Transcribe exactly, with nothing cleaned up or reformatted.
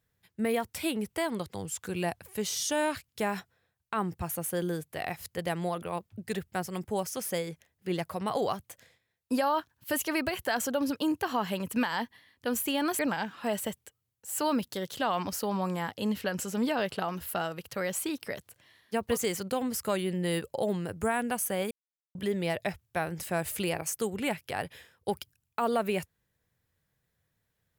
Men jag tänkte ändå att de skulle försöka anpassa sig lite efter den målgruppen som de påstår sig vilja komma åt. Ja, för ska vi berätta, alltså de som inte har hängt med, de senaste åren har jag sett så mycket reklam och så många influencers som gör reklam för Victoria's Secret. Ja, precis. Och de ska ju nu ombranda sig och bli mer öppen för flera storlekar. Och alla vet